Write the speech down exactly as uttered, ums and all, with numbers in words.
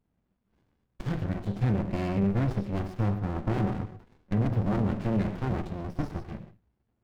Patrick attended the University of South Alabama and went to Loma Junior College in Mississippi.